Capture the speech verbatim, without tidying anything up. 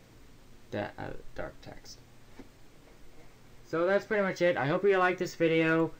that uh, dark text. So that's pretty much it. I hope you liked this video.